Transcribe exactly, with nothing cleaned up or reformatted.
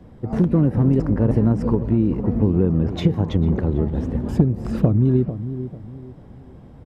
Sunt unele familii în care se nasc copii cu probleme. Ce facem în cazurile astea? Sunt familii